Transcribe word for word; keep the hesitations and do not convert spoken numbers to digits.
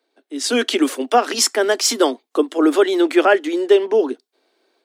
Et ceux qui le font pas risquent un accident, comme pour le vol inaugural du Hindenburg.